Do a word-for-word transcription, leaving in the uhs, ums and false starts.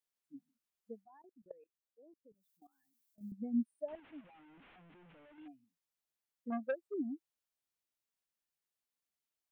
Divide grapes or finish wine, and then serve the wine under their name. Now, verse one.